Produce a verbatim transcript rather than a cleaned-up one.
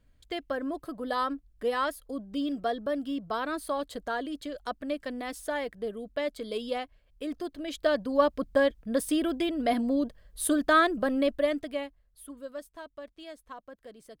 ते प्रमुख गुलाम गयास उद दीन बलबन गी बारां सौ छताली च अपने कन्नै सहायक दे रूपै च लेइयै इल्तुतमिश दा दूआ पुत्तर नसीरुद्दीन महमूद सुल्तान बनने परैंत्त गै सुव्यवस्था परतियै स्थापत करी सकेआ।